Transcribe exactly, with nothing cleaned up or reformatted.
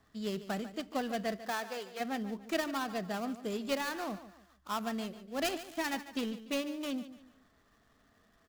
இயை பறித்துக் கொள்வதற்காக எவன் உக்கிரமாக தவம் செய்கிறானோ அவனை ஒரே கணத்தில் பெண்ணின்